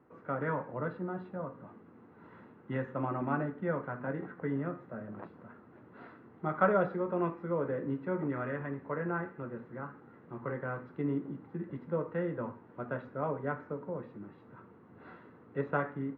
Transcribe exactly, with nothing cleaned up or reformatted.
疲れを下ろしましょうとイエス様の招きを語り福音を伝えました。まあ、彼は仕事の都合で日曜日には礼拝に来れないのですが、まあ、これから月に一度程度私と会う約束をしました。江崎